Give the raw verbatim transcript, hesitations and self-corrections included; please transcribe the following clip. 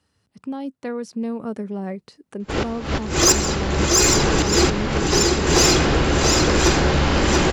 At night there was no other light than twelve half-lamps.